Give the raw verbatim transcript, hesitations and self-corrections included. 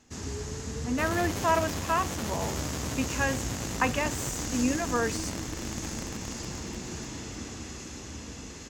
I never really thought it was possible because I guess the universe